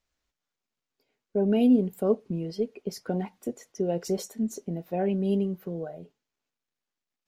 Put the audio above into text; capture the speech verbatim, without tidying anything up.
Romanian folk music is connected to existence in a very meaningful way.